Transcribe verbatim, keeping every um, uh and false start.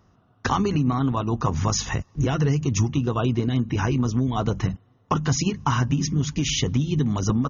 कामिल ईमान वालों का वस्फ है। याद रहे कि झूठी गवाही देना इंतहाई मज़मूम आदत है और कसीर अहादीस में उसकी शदीद मजम्मत